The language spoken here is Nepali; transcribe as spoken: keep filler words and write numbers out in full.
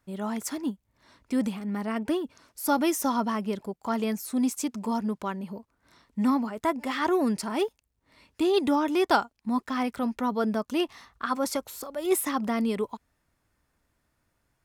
रहेछ नि, त्यो ध्यानमा राख्दै सबै सहभागीहरूको कल्याण सुनिश्चित गर्नुपर्ने हो, नभए त गाह्रो हुन्छ है। त्यही डरले त म कार्यक्रम प्रबन्धकले आवश्यक सबै सावधानीहरू